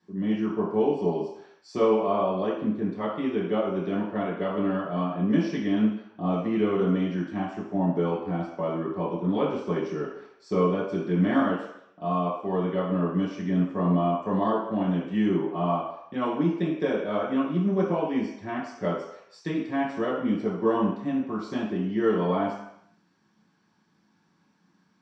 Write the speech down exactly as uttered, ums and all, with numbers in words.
major proposals. So, uh, like in Kentucky, the, the Democratic governor uh, in Michigan uh, vetoed a major tax reform bill passed by the Republican legislature. So that's a demerit uh, for the governor of Michigan from uh, from our point of view. Uh, you know, we think that uh, you know, even with all these tax cuts, state tax revenues have grown ten percent a year the last